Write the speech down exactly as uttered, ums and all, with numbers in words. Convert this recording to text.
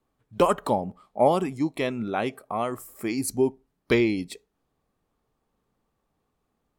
dot com, or you can like our Facebook page.